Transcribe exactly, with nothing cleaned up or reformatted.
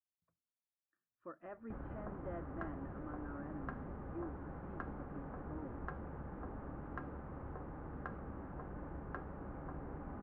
For every ten dead men among our enemies, you speak of his soul.